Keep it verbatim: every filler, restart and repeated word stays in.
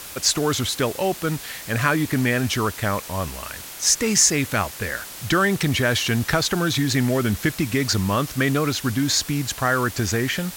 but stores are still open, and how you can manage your account online. Stay safe out there. During congestion, customers using more than fifty gigs a month may notice reduced speeds prioritization,